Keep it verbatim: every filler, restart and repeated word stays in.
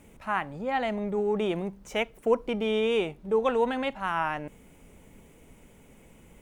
ผ่านเหี้ยอะไรมึงดูดิมึงเช็คฟุตดีๆดูก็รู้ว่าแม่งไม่ผ่าน